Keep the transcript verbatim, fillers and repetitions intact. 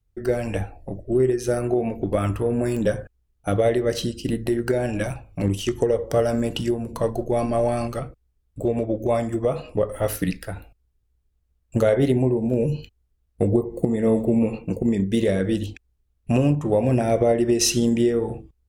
Uganda okuweereza ng'omu ku bantu omwenda abaali bakiikiridde Uganda mu lukiiko lwa Paalamenti y'omukago gw'amawanga g'omu bugwanjuba bwa Afrika. Nga abiri mu lumu ogw'ekkumi n'ogumu nkumi bbiri abiri muntu wamu n'abaali beesimbyewo